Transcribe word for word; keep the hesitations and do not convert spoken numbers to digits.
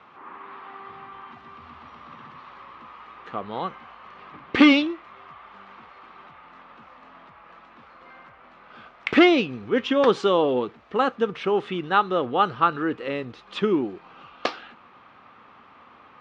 Come on. Ping! Ping! Virtuoso! Platinum Trophy number one hundred two.